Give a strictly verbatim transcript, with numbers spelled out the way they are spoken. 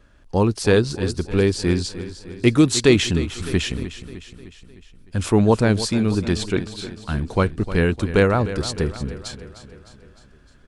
All it says is the place is a good station for fishing. And from what I have seen of the district, I am quite prepared to bear out this statement.